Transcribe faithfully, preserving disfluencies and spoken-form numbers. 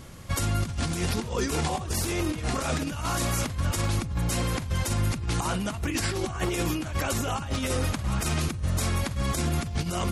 Метлою осень не прогнать, она пришла не в наказание. Нам